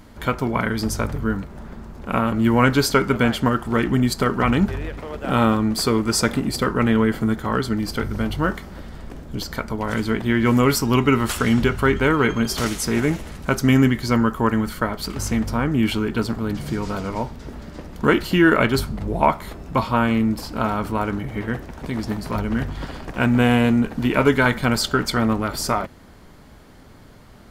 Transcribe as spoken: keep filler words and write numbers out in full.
cut the wires inside the room. Um, you want to just start the benchmark right when you start running. Um, so the second you start running away from the cars, when you start the benchmark, just cut the wires right here. You'll notice a little bit of a frame dip right there, right when it started saving. That's mainly because I'm recording with Fraps at the same time. Usually it doesn't really feel that at all. Right here, I just walk behind uh, Vladimir here. I think his name's Vladimir. And then the other guy kind of skirts around the left side.